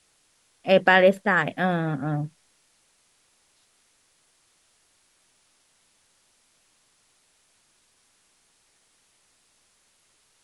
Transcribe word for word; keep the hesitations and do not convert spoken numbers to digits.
เอปาเลสไตน์เออเออ